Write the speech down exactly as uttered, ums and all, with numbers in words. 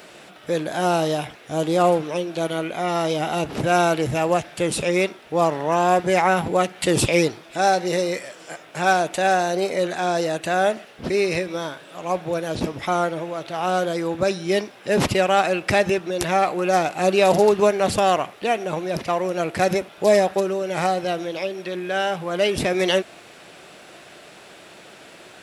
في الآية. اليوم عندنا الآية الثالثة والتسعين والرابعة والتسعين. هذه هاتان الآيتان فيهما ربنا سبحانه وتعالى يبين افتراء الكذب من هؤلاء اليهود والنصارى، لأنهم يفترون الكذب ويقولون هذا من عند الله وليس من عند